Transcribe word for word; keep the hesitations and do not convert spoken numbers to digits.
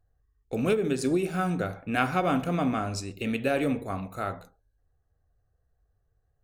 omwebembezi w'ihanga naha abantu amamanzi emidaali omu kwa mukaaga.